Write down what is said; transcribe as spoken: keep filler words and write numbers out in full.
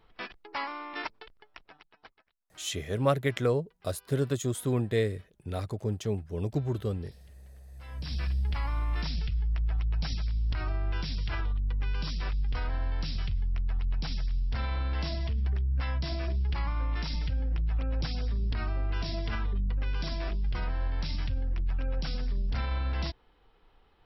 Share మార్కెట్లో అస్థిరత చూస్తూ ఉంటే నాకు కొంచెం వణుకు పుడుతోంది.